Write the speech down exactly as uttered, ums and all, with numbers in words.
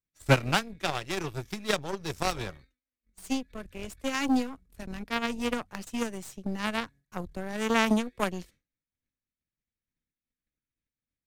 Fernán Caballero, Cecilia Molde Faber. Sí, porque este año Fernán Caballero ha sido designada autora del año por el